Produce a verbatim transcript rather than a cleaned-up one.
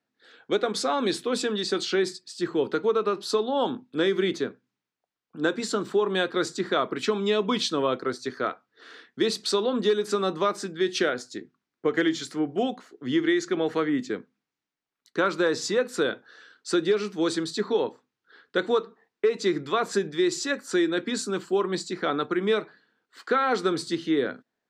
В этом псалме сто семьдесят шесть стихов. Так вот, этот псалом на иврите написан в форме акростиха, причем необычного акростиха. Весь псалом делится на двадцать две части по количеству букв в еврейском алфавите. Каждая секция содержит восемь стихов. Так вот, этих двадцать две секции написаны в форме стиха. Например, в каждом стихе